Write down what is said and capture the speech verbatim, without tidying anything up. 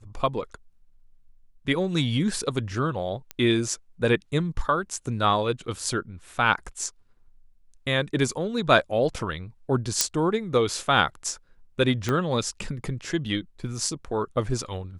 the public. The only use of a journal is that it imparts the knowledge of certain facts, and it is only by altering or distorting those facts that a journalist can contribute to the support of his own